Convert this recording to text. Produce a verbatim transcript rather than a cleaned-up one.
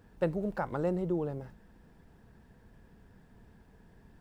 เป็นผู้กำกับมาเล่นให้ดูเลยไหม